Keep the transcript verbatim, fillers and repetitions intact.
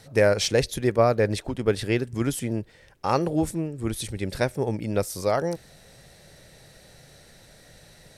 der schlecht zu dir war, der nicht gut über dich redet, würdest du ihn anrufen, würdest du dich mit ihm treffen, um ihm das zu sagen?